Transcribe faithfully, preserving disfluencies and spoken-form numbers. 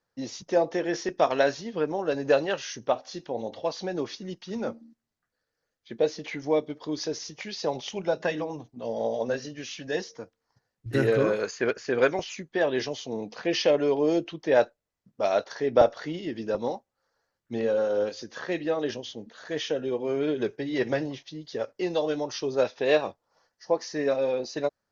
Et si tu es intéressé par l'Asie, vraiment, l'année dernière, je suis parti pendant trois semaines aux Philippines. Je sais pas si tu vois à peu près où ça se situe, c'est en dessous de la Thaïlande, dans- en Asie du Sud-Est. Et D'accord. euh, c'est c'est vraiment super, les gens sont très chaleureux, tout est à, bah, à très bas prix, évidemment. Mais euh, c'est très bien, les gens sont très chaleureux, le pays est magnifique, il y a énormément de choses à faire. Je crois que c'est euh, c'est l'un